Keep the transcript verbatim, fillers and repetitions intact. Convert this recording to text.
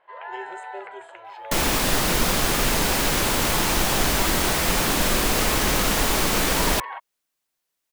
Les espèces de ce genre...